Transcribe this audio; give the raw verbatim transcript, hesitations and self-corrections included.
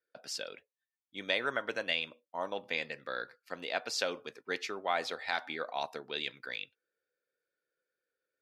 episode. You may remember the name Arnold Vandenberg from the episode with richer, wiser, happier author William Green.